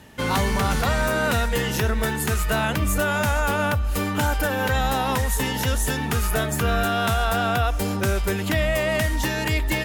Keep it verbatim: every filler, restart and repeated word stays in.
Алматы мен жүрмін сізді аңсап, атырау сен жүрсің бізді аңсап, өпілген